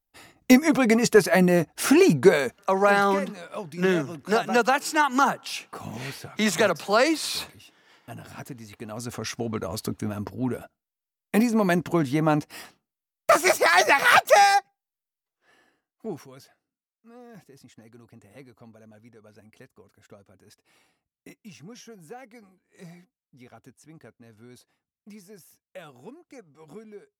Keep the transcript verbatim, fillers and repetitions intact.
Im Übrigen ist das eine Fliege. Around noon. No, no, that's not much. He's got a place. Eine Ratte, die sich genauso verschwurbelt ausdrückt wie mein Bruder. In diesem Moment brüllt jemand, das ist ja eine Ratte! Rufus. Der ist nicht schnell genug hinterhergekommen, weil er mal wieder über seinen Klettgurt gestolpert ist. Ich muss schon sagen, die Ratte zwinkert nervös. Dieses Herumgebrülle